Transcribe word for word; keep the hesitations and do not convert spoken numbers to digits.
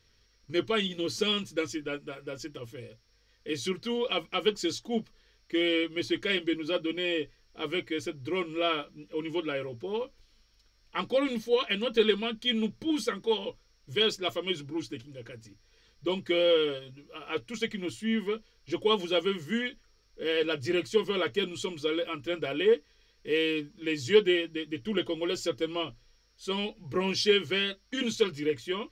n'est pas innocente dans, ces, dans, dans, dans cette affaire. Et surtout avec ce scoop que M. Kayembe nous a donné avec cette drone-là au niveau de l'aéroport. Encore une fois, un autre élément qui nous pousse encore vers la fameuse brousse de Kingakati. Donc, euh, à, à tous ceux qui nous suivent, je crois que vous avez vu euh, la direction vers laquelle nous sommes allés, en train d'aller. Et les yeux de, de, de tous les Congolais, certainement, sont branchés vers une seule direction.